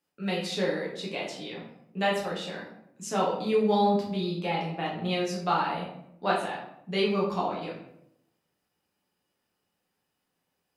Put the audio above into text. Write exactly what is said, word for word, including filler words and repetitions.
make sure to get to you. That's for sure. So you won't be getting bad news by WhatsApp. They will call you.